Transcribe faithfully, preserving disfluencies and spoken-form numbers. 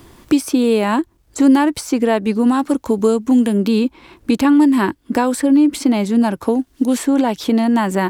पीसीएआ जुनार फिसिग्रा बिगुमाफोरखौबो बुंदों दि बिथांमोनहा गावसोरनि फिसिनाय जुनारखौ गुसु लाखिनो नाजा।